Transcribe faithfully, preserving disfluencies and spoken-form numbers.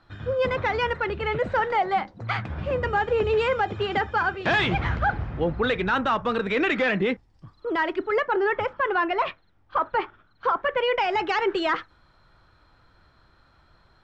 நீ என்ன கல்யாணம் பண்ணிக்கிறேன்னு சொன்னல. இந்த மாதிரி என்ன ஏமாத்திட்டியடா பாவி. ஏய் உன் புள்ளைக்கு நான் தான் அப்பங்கிறதுக்கு என்னடி கேரண்டி? நாளைக்கு புள்ள பிறந்ததோ டெஸ்ட் பண்ணுவாங்கல, அப்ப அப்ப தெரியும்டா எல்லாம் கேரண்டியா.